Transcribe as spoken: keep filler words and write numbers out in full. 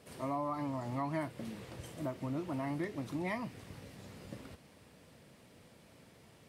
lâu lâu ăn là ngon ha. Đợt mùa nước mình ăn riết mình cũng ngán.